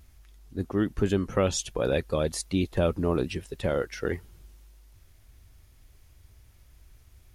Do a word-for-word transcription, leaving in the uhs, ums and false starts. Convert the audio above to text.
The group was impressed by their guide's detailed knowledge of the territory.